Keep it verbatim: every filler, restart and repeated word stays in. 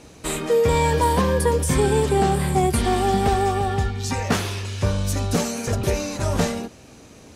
내 맘 좀 치료해줘.